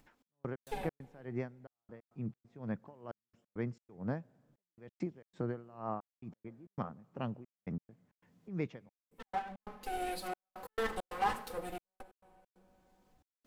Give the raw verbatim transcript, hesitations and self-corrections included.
vorrebbe anche pensare di andare in pensione con la giusta pensione, verso il resto della vita che gli rimane tranquillamente. Invece no. Sono d'accordo, tra l'altro per